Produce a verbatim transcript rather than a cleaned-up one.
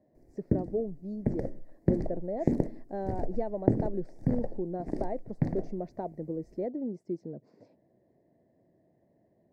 в цифровом виде в интернет. Я вам оставлю ссылку на сайт, просто это очень масштабное было исследование, действительно.